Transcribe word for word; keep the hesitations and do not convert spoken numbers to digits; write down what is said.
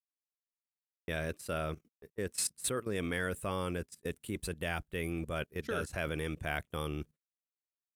Yeah, it's uh, it's certainly a marathon. It's it keeps adapting, but it sure. does have an impact on